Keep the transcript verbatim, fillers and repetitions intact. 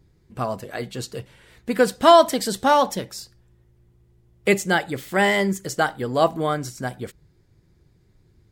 Politics. I just because politics is politics. It's not your friends. It's not your loved ones. It's not your